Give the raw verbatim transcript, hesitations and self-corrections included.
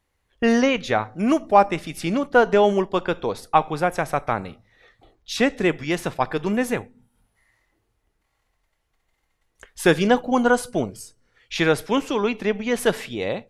Legea nu poate fi ținută de omul păcătos, acuzația Satanei. Ce trebuie să facă Dumnezeu? Să vină cu un răspuns. Și răspunsul lui trebuie să fie